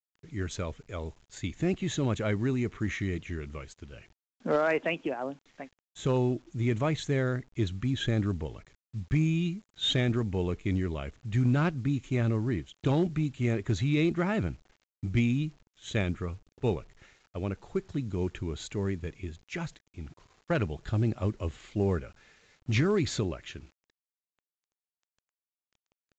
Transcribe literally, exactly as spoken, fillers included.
Yourself, L C. Thank you so much. I really appreciate your advice today. All right. Thank you, Alan. Thanks. So the advice there is be Sandra Bullock. Be Sandra Bullock in your life. Do not be Keanu Reeves. Don't be Keanu, because he ain't driving. Be Sandra Bullock. I want to quickly go to a story that is just incredible coming out of Florida. Jury selection.